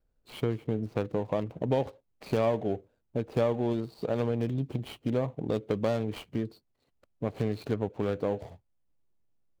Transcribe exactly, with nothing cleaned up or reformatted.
Schaue ich mir das halt auch an. Aber auch Thiago. Weil Thiago ist einer meiner Lieblingsspieler und hat bei Bayern gespielt. Da finde ich Liverpool halt auch